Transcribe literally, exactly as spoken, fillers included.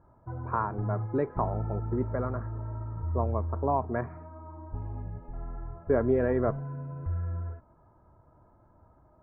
ผ่านแบบเลขสองของชีวิตไปแล้วนะลองแบบสักรอบไหมเผื่อมีอะไรแบบ